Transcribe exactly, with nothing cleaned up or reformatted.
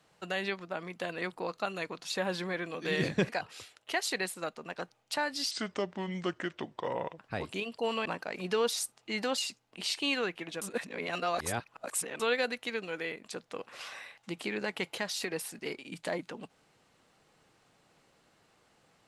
大丈夫だみたいなよくわかんないことし始めるのいで、なんや、か、キャッシュレスだとなんか、チャージし、してた分だけとか、こうはい。銀行のなんか移動し、移動し、資金移動できるじゃん。ヤンダーワークス、いや、ワークスそれができるので、ちょっと、できるだけキャッシュレスでいたいと思って。